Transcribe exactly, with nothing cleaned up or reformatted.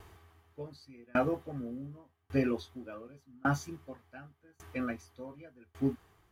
Considerado como uno de los jugadores más importantes en la historia del fútbol.